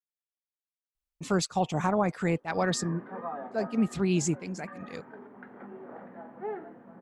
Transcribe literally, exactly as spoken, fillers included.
first culture? How do I create that? What are some, like, give me three easy things I can do?